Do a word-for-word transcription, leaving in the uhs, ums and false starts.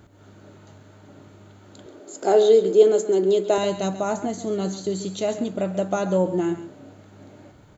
скажи где нас нагнетает опасность у нас все сейчас неправдоподобно